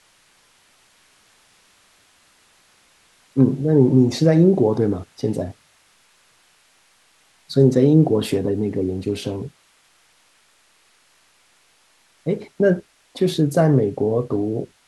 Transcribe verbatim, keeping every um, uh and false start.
嗯，那你你是在英国对吗？现在，所以你在英国学的那个研究生，哎，那就是在美国读，